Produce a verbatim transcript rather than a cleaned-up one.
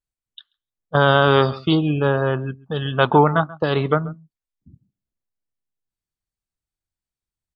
آه في ال- ال- اللاجونة تقريبا.